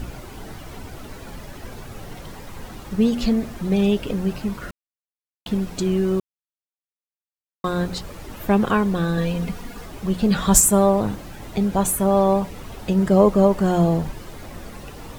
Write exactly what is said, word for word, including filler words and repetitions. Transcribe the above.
We can make and we can, can do what we want from our mind. We can hustle and bustle and go, go, go.